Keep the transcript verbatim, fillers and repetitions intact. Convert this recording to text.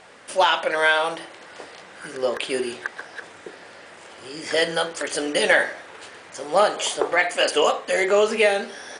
flopping around. He's a little cutie. He's heading up for some dinner, some lunch, some breakfast. Oh, there he goes again.